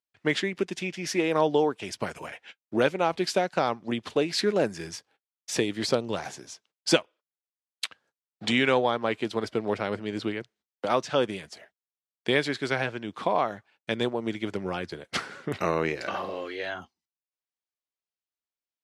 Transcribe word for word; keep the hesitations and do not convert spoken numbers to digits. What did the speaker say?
Make sure you put the T T C A in all lowercase, by the way. Revin Optics dot com. Replace your lenses. Save your sunglasses. So, do you know why my kids want to spend more time with me this weekend? I'll tell you the answer. The answer is because I have a new car, and they want me to give them rides in it. Oh, yeah. Oh, yeah.